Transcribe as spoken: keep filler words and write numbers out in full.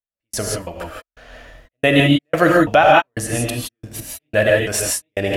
piece of rope. Then you never go backwards into the thing that is standing